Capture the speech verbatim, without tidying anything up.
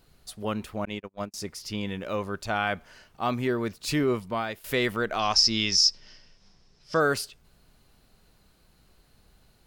It's one twenty to one sixteen in overtime. I'm here with two of my favorite Aussies. First,